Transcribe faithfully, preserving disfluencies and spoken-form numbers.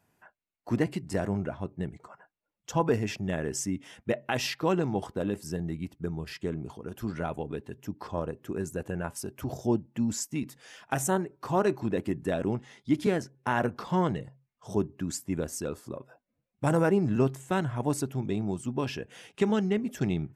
کودک درون رهات نمیکنه. تا بهش نرسی به اشکال مختلف زندگیت به مشکل میخوره، تو روابطت، تو کارت، تو عزت نفست، تو خود دوستیت. اصلا کار کودک درون یکی از ارکان خود دوستی و سلف لاوه. بنابراین لطفاً حواستون به این موضوع باشه که ما نمیتونیم